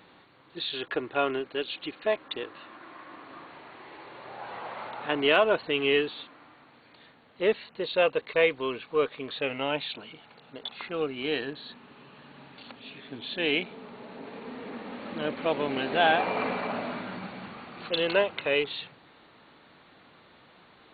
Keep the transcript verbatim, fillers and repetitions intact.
This is a component that's defective. And the other thing is, if this other cable is working so nicely, and it surely is, as you can see, no problem with that, then in that case